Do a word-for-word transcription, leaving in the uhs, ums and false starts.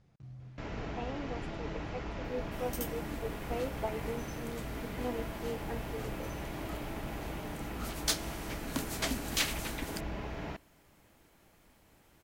The aim was to effectively prohibit the trade by linking it economically unfeasible.